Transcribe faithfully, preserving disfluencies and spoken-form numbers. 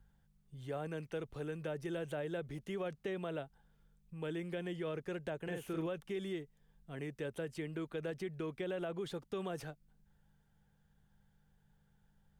यानंतर फलंदाजीला जायला भीती वाटतेय मला. मलिंगाने यॉर्कर टाकण्यास सुरुवात केलीये आणि त्याचा चेंडू कदाचित डोक्याला लागू शकतो माझ्या.